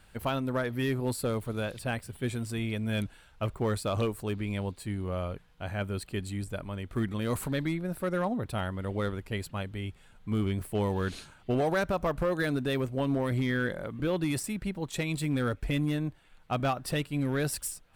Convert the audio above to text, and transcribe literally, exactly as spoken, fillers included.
and finding the right vehicle, so for that tax efficiency, and then, of course, uh, hopefully being able to uh, have those kids use that money prudently, or for maybe even for their own retirement, or whatever the case might be moving forward. Well, we'll wrap up our program today with one more here. Uh, Bill, do you see people changing their opinion about taking risks